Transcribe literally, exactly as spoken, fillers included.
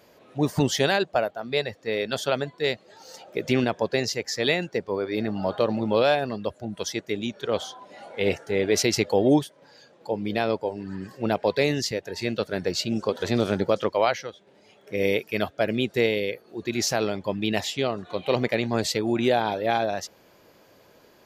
muy funcional para también, este, no solamente que tiene una potencia excelente, porque viene un motor muy moderno, un dos punto siete litros este, V seis EcoBoost, combinado con una potencia de trescientos treinta y cinco, trescientos treinta y cuatro caballos, que, que nos permite utilizarlo en combinación con todos los mecanismos de seguridad, de A D A S,